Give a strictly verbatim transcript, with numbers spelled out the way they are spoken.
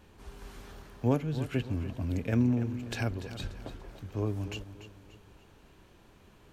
What was it written on the emerald tablet the boy wanted?